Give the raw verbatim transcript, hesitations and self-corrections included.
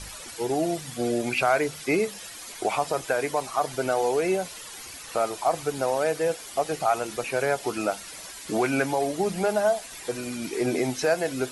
حروب ومش عارف ايه، وحصل تقريبا حرب نووية. فالحرب النووية ديت قضت على البشرية كلها، واللي موجود منها ال... الإنسان اللي